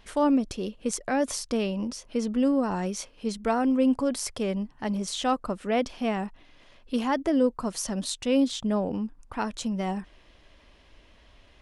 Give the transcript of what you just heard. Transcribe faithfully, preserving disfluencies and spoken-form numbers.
deformity, his earth stains, his blue eyes, his brown wrinkled skin, and his shock of red hair, he had the look of some strange gnome crouching there.